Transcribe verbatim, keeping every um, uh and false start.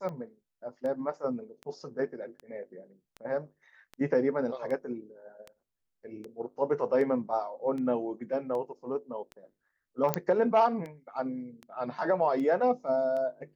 أحسن من أفلام مثلا اللي تخص بداية الألفينات، يعني فاهم. دي تقريبا اه. الحاجات المرتبطه دايما بعقولنا وجداننا وطفولتنا وبتاع. لو هتتكلم بقى عن عن عن حاجه معينه، فاكيد